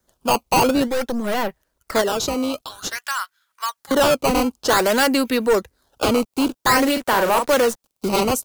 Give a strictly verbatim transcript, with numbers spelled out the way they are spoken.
वा पालवी बोट म्हळ्यार खलाश्यांनी अंशता वा पुरायपणान चालना दिवपी बोट आनी ती पालवी तारवा परस ल्हान आसता.